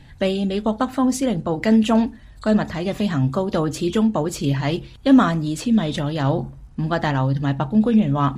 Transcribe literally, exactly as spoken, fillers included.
被美國北方司令部跟蹤，該物體嘅飛行高度始終保持喺一萬二千米左右。五角大樓同埋白宮官員話，